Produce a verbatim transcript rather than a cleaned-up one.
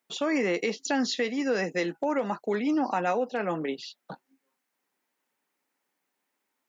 El espermatozoide es transferido desde el poro masculino a la otra lombriz.